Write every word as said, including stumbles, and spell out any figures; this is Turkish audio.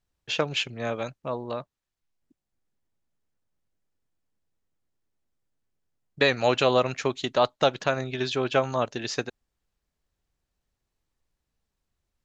Yaşamışım ya ben valla. Benim hocalarım çok iyiydi. Hatta bir tane İngilizce hocam vardı lisede.